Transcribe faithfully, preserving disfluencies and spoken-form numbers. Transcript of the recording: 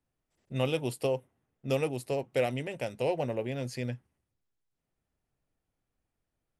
No le gustó, no le gustó, pero a mí me encantó. Bueno, lo vi en el cine.